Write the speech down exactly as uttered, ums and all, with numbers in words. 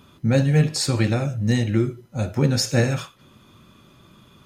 Manuel Zorrilla naît le à Buenos Aires.